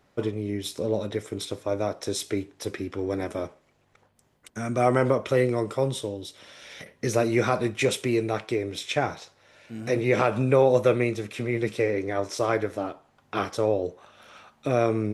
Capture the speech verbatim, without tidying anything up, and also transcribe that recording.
and he used a lot of different stuff like that to speak to people whenever. Um, but I remember playing on consoles is that you had to just be in that game's chat, mm-hmm. and you had no other means of communicating outside of that at all. Um,